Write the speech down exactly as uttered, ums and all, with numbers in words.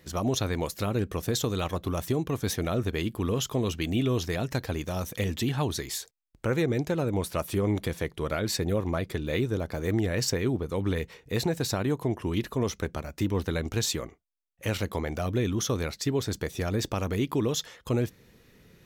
Vamos a demostrar el proceso de la rotulación profesional de vehículos con los vinilos de alta calidad L G Houses. Previamente a la demostración que efectuará el señor Michael Ley de la Academia S E W, es necesario concluir con los preparativos de la impresión. Es recomendable el uso de archivos especiales para vehículos con el